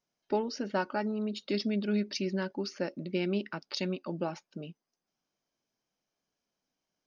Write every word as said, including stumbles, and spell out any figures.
Spolu se základními čtyřmi druhy příznaků se dvěmi a třemi oblastmi.